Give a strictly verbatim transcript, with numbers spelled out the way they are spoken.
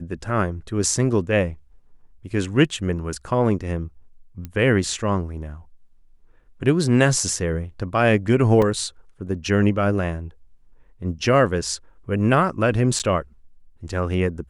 the time to a single day, because Richmond was calling to him very strongly now. But it was necessary to buy a good horse for the journey by land, and Jarvis would not let him start until he had the